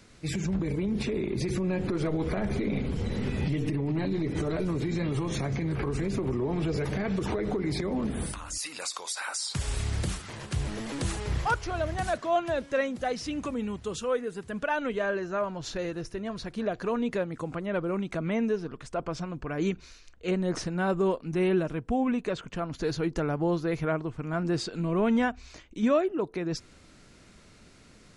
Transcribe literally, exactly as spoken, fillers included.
Eso es un berrinche, ese es un acto de sabotaje. Y el Tribunal Electoral nos dice a nosotros, saquen el proceso, pues lo vamos a sacar, pues ¿cuál colisión? Así las cosas. ocho de la mañana con treinta y cinco minutos. Hoy desde temprano ya les dábamos, eh, les teníamos aquí la crónica de mi compañera Verónica Méndez de lo que está pasando por ahí en el Senado de la República. Escucharon ustedes ahorita la voz de Gerardo Fernández Noroña. Y hoy lo que... Des-